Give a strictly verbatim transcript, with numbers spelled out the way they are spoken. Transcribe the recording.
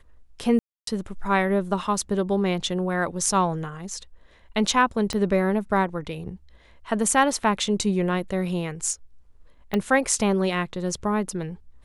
kin to the proprietor of the hospitable mansion where it was solemnized, and chaplain to the Baron of Bradwardine, had the satisfaction to unite their hands, and Frank Stanley acted as bridesman.